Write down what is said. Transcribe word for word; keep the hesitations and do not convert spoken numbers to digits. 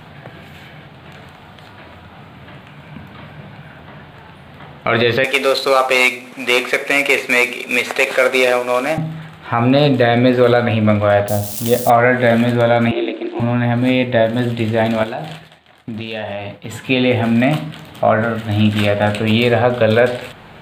और जैसा कि दोस्तों आप एक देख सकते हैं कि इसमें एक मिस्टेक कर दिया है उन्होंने। हमने डैमेज वाला नहीं मंगवाया था, ये ऑर्डर डैमेज वाला नहीं है, लेकिन उन्होंने हमें ये डैमेज डिज़ाइन वाला दिया है, इसके लिए हमने ऑर्डर नहीं किया था। तो ये रहा गलत